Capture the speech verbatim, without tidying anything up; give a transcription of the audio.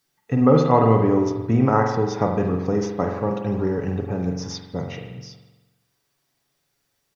In most automobiles, beam axles have been replaced by front and rear independent suspensions.